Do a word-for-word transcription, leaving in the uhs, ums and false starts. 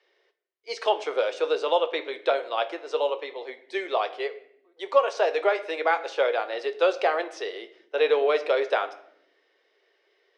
It's controversial. There's a lot of people who don't like it. There's a lot of people who do like it. You've got to say, the great thing about the showdown is it does guarantee that it always goes down to